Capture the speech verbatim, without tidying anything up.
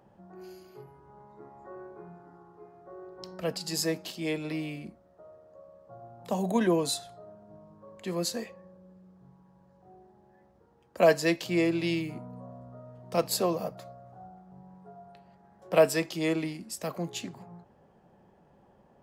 para te dizer que ele está orgulhoso de você, para dizer que ele está do seu lado, para dizer que ele está contigo.